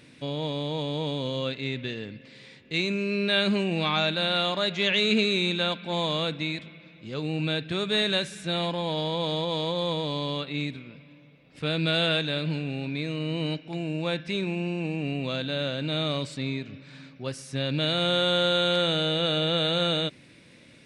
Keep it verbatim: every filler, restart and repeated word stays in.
إنه على رجعه لقادر يوم تبلى السرائر فما له من قوة ولا ناصر والسماء